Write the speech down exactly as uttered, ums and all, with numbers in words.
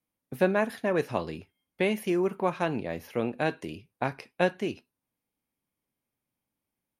Fy merch newydd Holly, beth yw'r gwahaniaeth rhwng ydy ac ydy?